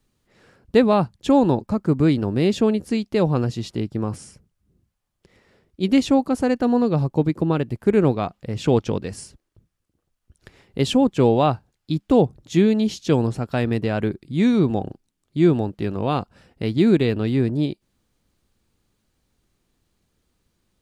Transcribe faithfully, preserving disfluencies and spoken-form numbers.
では、腸の各部位の名称についてお話ししていきます。胃で消化されたものが運び込まれてくるのがえ小腸です。え小腸は胃と十二指腸の境目である幽門。幽門っていうのはえ幽霊の幽に